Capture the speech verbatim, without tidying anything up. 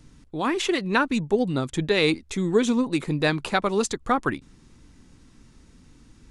Why should it not be bold enough today to resolutely condemn capitalistic property?